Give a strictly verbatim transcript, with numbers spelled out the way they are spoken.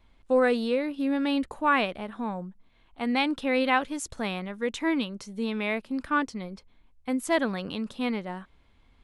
For a year he remained quiet at home, and then carried out his plan of returning to the American continent and settling in Canada.